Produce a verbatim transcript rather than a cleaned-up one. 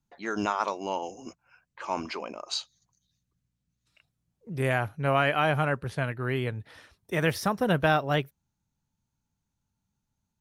you're not alone. Come join us. Yeah, no, I, I one hundred percent agree. And yeah, there's something about like